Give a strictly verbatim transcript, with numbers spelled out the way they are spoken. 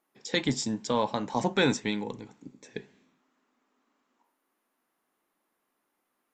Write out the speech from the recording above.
책이 진짜 한 다섯 배는 재미인 것 같아.